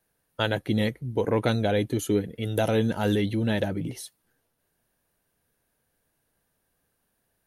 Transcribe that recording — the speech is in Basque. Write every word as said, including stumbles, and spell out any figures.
Anakinek borrokan garaitu zuen, indarraren alde iluna erabiliz.